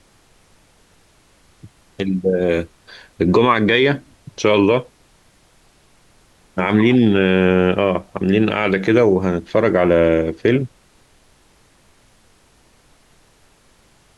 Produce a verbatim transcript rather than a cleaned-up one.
ال- الجمعة الجاية إن شاء الله. عاملين آه آه، عاملين قاعدة كده وهنتفرج على فيلم.